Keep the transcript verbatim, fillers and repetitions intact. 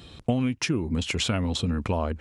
"Only two," Mister Samuelson replied.